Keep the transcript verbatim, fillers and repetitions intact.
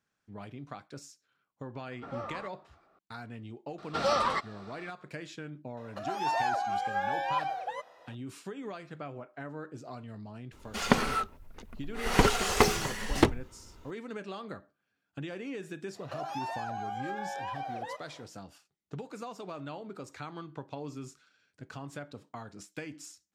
writing practice, whereby you get up and then you open up your writing application, or in Julia's case, you just get a notepad and you free write about whatever is on your mind first. You do this for fifteen or twenty minutes, or even a bit longer. And the idea is that this will help you find your muse and help you express yourself. The book is also well known because Cameron proposes the concept of art estates.